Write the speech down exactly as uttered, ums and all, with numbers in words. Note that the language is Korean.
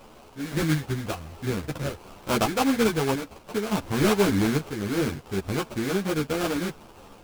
이름이 등당. 어, 남자분들의 경우는 특히나 번역을 이용했을 때는 그 번역 증명서를 따라가면